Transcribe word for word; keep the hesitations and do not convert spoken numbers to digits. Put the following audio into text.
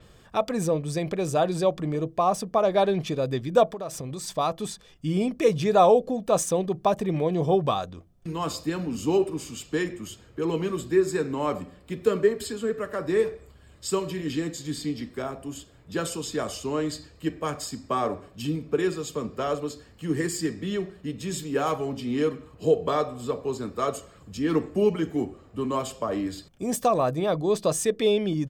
A prisão dos empresários é o primeiro passo para garantir a devida apuração dos fatos e impedir a ocultação do patrimônio roubado. Nós temos outros suspeitos, pelo menos dezenove, que também precisam ir para a cadeia. São dirigentes de sindicatos, de associações que participaram de empresas fantasmas que recebiam e desviavam o dinheiro roubado dos aposentados, o dinheiro público do nosso país. Instalada em agosto, a C P M I